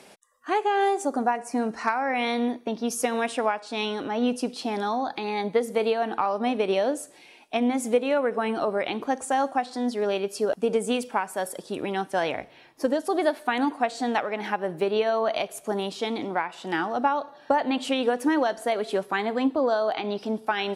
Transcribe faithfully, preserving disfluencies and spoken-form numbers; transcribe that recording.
Hi guys, welcome back to EmpowerIn. Thank you so much for watching my YouTube channel and this video and all of my videos. In this video, we're going over N C L E C style questions related to the disease process, acute renal failure. So this will be the final question that we're going to have a video explanation and rationale about, but make sure you go to my website, which you'll find a link below, and you can find